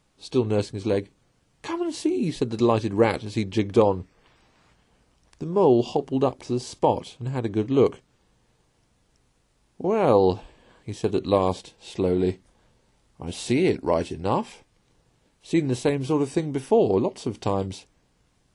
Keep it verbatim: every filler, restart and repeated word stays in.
still nursing his leg. "Come and see," said the delighted rat as he jigged on. The mole hobbled up to the spot and had a good look. "Well," he said at last, slowly, "I see it right enough. Seen the same sort of thing before, lots of times.